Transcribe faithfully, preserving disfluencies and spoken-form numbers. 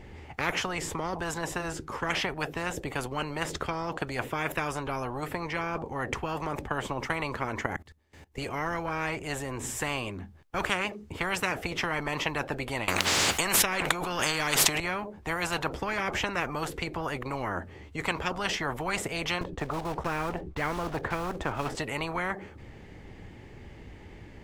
Actually, small businesses crush it with this because one missed call could be a five thousand dollars roofing job or a twelve-month personal training contract. The R O I is insane. Okay, here's that feature I mentioned at the beginning. Inside Google A I Studio, there is a deploy option that most people ignore. You can publish your voice agent to Google Cloud, download the code to host it anywhere,